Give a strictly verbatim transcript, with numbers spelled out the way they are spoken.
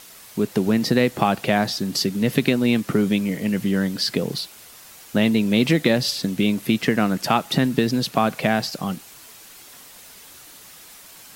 with the Win Today podcast and significantly improving your interviewing skills, landing major guests and being featured on a top ten business podcast on